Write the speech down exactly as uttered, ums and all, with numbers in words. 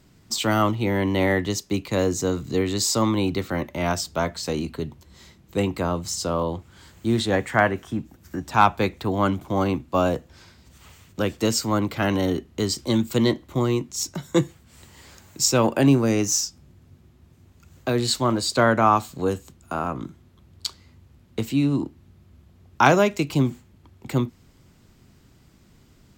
around here and there just because of there's just so many different aspects that you could think of. So usually I try to keep the topic to one point, but like this one kind of is infinite points. So anyways, I just want to start off with um, if you I like to com- com-